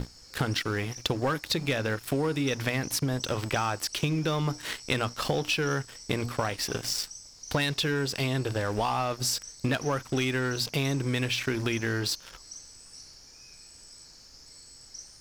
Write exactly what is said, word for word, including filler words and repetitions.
country to work together for the advancement of God's kingdom in a culture in crisis. Planters and their wives, network leaders and ministry leaders